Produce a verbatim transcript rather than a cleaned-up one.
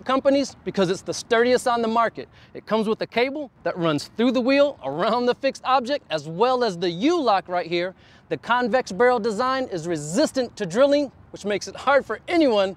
companies because it's the sturdiest on the market. It comes with a cable that runs through the wheel, around the fixed object, as well as the U-lock right here. The convex barrel design is resistant to drilling, which makes it hard for anyone